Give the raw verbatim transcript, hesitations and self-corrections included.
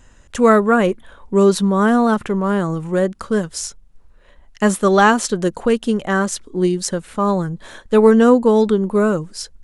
To our right rose mile after mile of red cliffs. As the last of the quaking asp leaves have fallen, there were no golden groves.